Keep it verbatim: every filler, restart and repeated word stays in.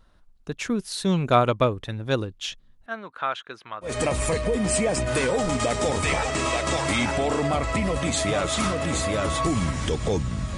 The truth soon got about in the village, and Lukashka's mother. Nuestras frecuencias de onda corta y por martinoticias punto com.